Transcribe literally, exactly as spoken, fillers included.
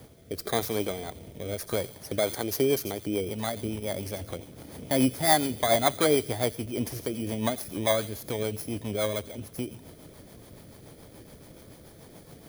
It's constantly going up. So that's great. So by the time you see this, it might be eight. It might be, yeah, exactly. Now you can buy an upgrade if you actually anticipate using much larger storage. You can go like